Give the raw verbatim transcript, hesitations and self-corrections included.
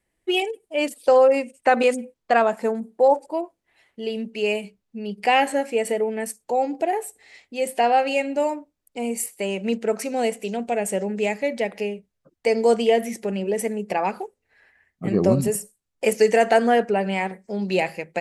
Bien, estoy, también trabajé un poco, limpié mi casa, fui a hacer unas compras y estaba viendo este mi próximo destino para hacer un viaje, ya que tengo días disponibles en mi trabajo. Ah, qué bueno. Entonces, estoy tratando de planear un viaje